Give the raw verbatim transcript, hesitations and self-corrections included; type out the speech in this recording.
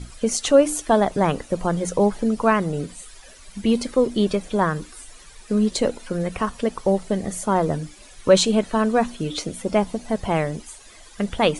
His choice fell at length upon his orphan grandniece, the beautiful Edith Lance, whom he took from the Catholic Orphan Asylum, where she had found refuge since the death of her parents, and placed